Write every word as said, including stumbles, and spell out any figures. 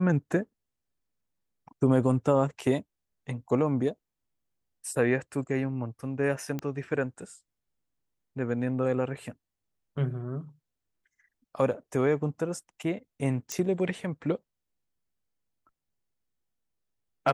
Mente, tú me contabas que en Colombia, ¿sabías tú que hay un montón de acentos diferentes dependiendo de la región? Ujú. Ahora, te voy a contar que en Chile, por ejemplo,